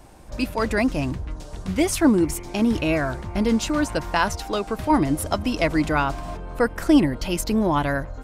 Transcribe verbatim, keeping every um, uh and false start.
before drinking. This removes any air and ensures the fast flow performance of the EveryDrop for cleaner tasting water.